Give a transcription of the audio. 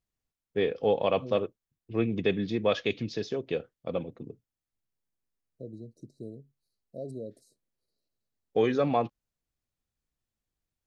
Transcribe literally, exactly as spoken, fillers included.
Ve o Evet. Arapların gidebileceği başka kimsesi yok ya adam akıllı. Tabii canım Türkiye'de az vardır. O yüzden